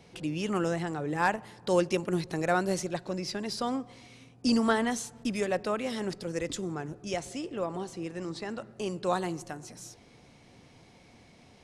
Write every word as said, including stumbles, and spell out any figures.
Escribir, no lo dejan hablar, todo el tiempo nos están grabando, es decir, las condiciones son inhumanas y violatorias a nuestros derechos humanos, y así lo vamos a seguir denunciando en todas las instancias.